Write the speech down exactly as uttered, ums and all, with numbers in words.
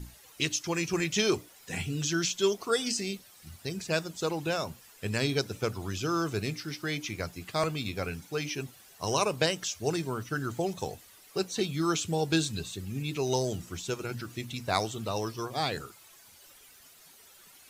It's twenty twenty-two. Things are still crazy. Things haven't settled down. And now you got the Federal Reserve and interest rates. You got the economy. You got inflation. A lot of banks won't even return your phone call. Let's say you're a small business and you need a loan for seven hundred fifty thousand dollars or higher.